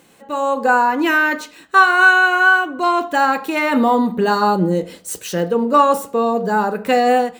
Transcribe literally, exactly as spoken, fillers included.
poganiać, a bo takie mam plany, sprzedam gospodarkę